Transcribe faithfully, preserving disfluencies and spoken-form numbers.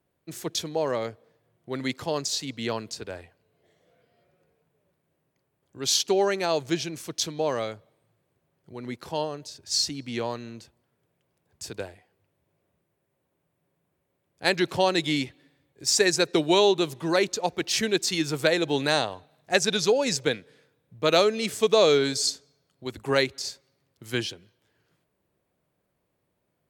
for tomorrow when we can't see beyond today. Restoring our vision for tomorrow when we can't see beyond today. Andrew Carnegie says that the world of great opportunity is available now, as it has always been, but only for those with great vision.